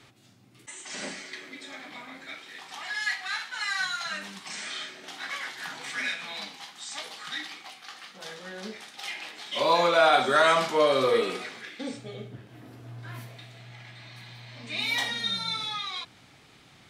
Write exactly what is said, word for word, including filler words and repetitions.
Hola, Grandpa.